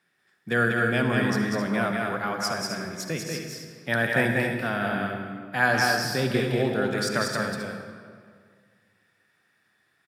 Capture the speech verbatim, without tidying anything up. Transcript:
their memories of growing up were outside the United States. And I think um, as they get older, they start to